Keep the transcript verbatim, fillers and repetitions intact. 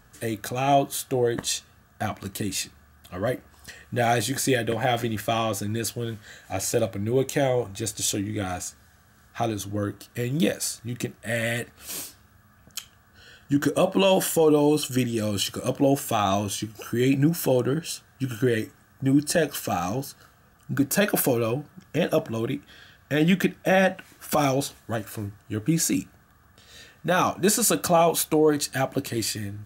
a cloud storage application. All right. Now, as you can see, I don't have any files in this one. I set up a new account just to show you guys how this works. And yes, you can add, you can upload photos, videos, you can upload files, you can create new folders, you can create new text files, you can take a photo and upload it, and you can add files right from your P C. Now, this is a cloud storage application